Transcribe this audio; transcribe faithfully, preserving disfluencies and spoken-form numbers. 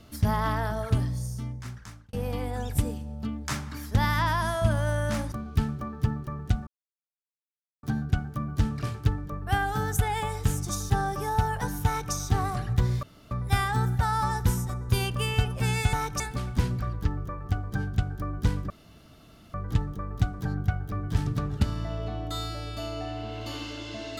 Flowers, guilty flowers, roses to show your affection. Now thoughts are digging in action.